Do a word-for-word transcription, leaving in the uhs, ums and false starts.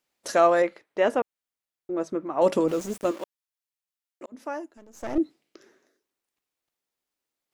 Traurig. Der ist aber irgendwas mit dem Auto. Das ist dann ein Unfall, kann das sein?